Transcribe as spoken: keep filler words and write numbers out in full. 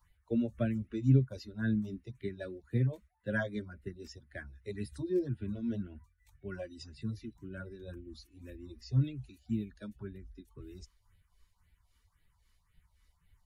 como para impedir ocasionalmente que el agujero trague materia cercana. El estudio del fenómeno polarización circular de la luz y la dirección en que gira el campo eléctrico de este